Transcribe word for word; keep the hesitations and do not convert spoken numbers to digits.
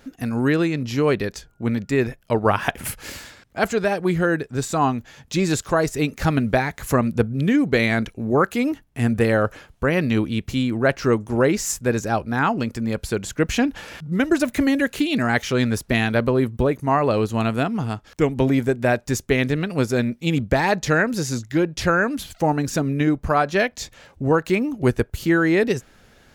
and really enjoyed it when it did arrive. After that, we heard the song Jesus Christ Ain't Coming Back from the new band Working and their brand new E P Retro Grace that is out now, linked in the episode description. Members of Commander Keen are actually in this band. I believe Blake Marlowe is one of them. Uh, don't believe that that disbandment was in any bad terms. This is good terms, forming some new project. Working with a period is